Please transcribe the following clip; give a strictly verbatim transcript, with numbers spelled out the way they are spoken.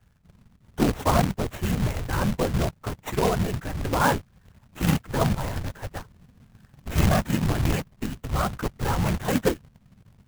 તોફાન પછી મેદાન પરનો કચરો અને ગંદવાલ એકદમ ભયાનક હતા, જેનાથી મને પેટમાં ગભરામણ થઈ ગઈ.